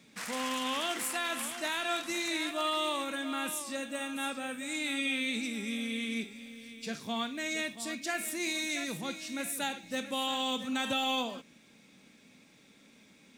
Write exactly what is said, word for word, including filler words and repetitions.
پرس از در و دیوار مسجد نبوی که خانه چه کسی حکم سد باب نداد.